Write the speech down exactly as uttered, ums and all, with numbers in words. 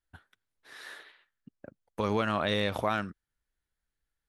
Pues bueno, eh, Juan,